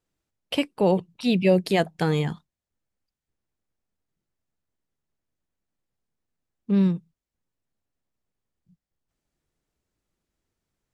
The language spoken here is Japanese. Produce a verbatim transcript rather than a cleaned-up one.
結構大きい病気やったんや。うん。